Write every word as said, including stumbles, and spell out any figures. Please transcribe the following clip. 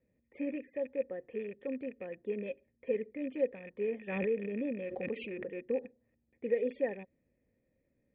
Terik Sarte Pate, Tontik Pagene, Terik Tunje Tante, Rare Lene, Kombushu Breto, Tiga Asia.